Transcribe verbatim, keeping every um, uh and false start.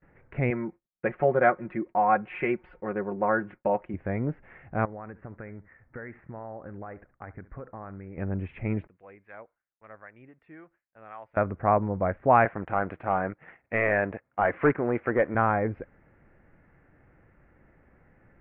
came, they folded out into odd shapes, or they were large, bulky things. I wanted something very small and light I could put on me and then just change the blades out whenever I needed to. And then I also have the problem of I fly from time to time, and I frequently forget knives.